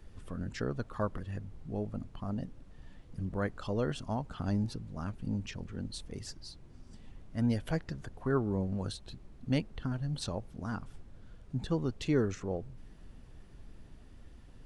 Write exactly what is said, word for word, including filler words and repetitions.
furniture, the carpet had woven upon it in bright colors all kinds of laughing children's faces, and the effect of the queer room was to make Tot himself laugh until the tears rolled